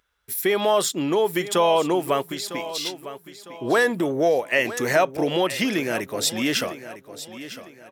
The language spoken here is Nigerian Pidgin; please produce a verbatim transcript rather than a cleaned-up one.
Famous No Victor, No Vanquish speech. When the war ends to help promote healing and reconciliation.